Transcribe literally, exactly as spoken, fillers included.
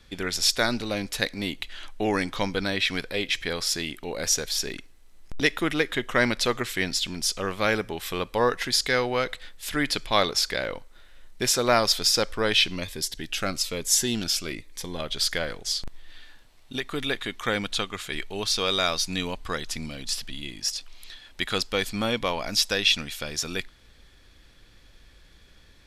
either as a standalone technique or in combination with H P L C or S F C. Liquid-liquid chromatography instruments are available for laboratory scale work through to pilot scale. This allows for separation methods to be transferred seamlessly to larger scales. Liquid-liquid chromatography also allows new operating modes to be used, because both mobile and stationary phase are liquid.